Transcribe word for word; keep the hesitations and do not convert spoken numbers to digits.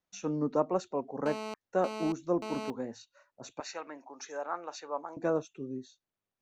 són notables pel correcte ús del portuguès, especialment considerant la seva manca d'estudis.